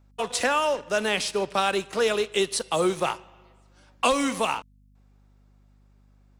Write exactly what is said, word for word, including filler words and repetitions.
I'll tell the National Party clearly it's over. Over.